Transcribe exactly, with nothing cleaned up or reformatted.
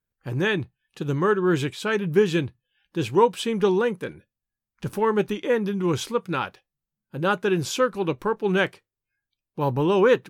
And then, to the murderer's excited vision, this rope seemed to lengthen, to form at the end into a slip knot, a knot that encircled a purple neck, while below it